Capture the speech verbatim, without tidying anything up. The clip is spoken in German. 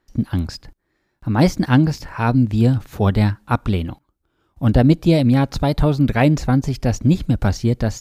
Angst? Am meisten Angst haben wir vor der Ablehnung. Und damit dir im Jahr zweitausenddreiundzwanzig das nicht mehr passiert, dass